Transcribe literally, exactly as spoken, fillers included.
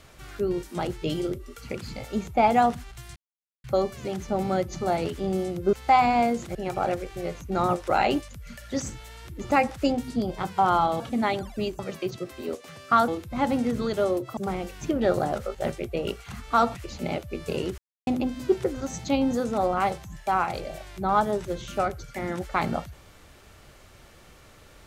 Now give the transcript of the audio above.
improve my daily nutrition instead of focusing so much like in lose fast, thinking about everything that's not right. Just start thinking about, can I increase conversation with you? How having this little my activity levels every day, how nutrition every day, and, and keep this change as a lifestyle, not as a short-term kind of